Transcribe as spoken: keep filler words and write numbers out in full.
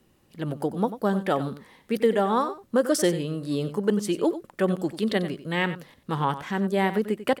là một cột mốc quan trọng, vì từ đó mới có sự hiện diện của binh sĩ Úc trong cuộc chiến tranh Việt Nam mà họ tham gia với tư cách